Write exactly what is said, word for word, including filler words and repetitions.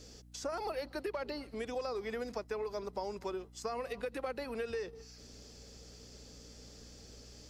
श्रावण एक गतिबाटै मृगोला रोगीले पनि पत्याबाट गर्न पाउनु पर्यो। श्रावण एक गतिबाटै उनीहरूले